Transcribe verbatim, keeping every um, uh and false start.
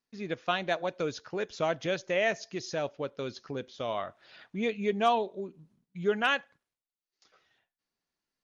easy to find out what those clips are. Just ask yourself what those clips are. You, you know, you're not,